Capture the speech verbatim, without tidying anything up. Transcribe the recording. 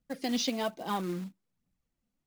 for finishing up um,